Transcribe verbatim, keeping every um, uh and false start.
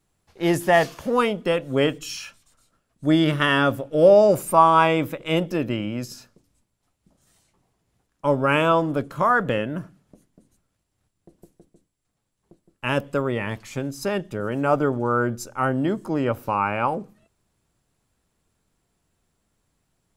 is that point at which we have all five entities around the carbon at the reaction center. In other words, our nucleophile